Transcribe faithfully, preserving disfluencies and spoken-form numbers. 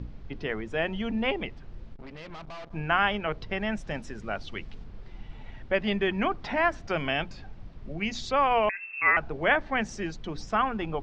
theories, and you name it. We named about nine or ten instances last week. But in the New Testament, we saw the references to sounding